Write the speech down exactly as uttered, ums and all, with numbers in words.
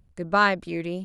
Goodbye, beauty.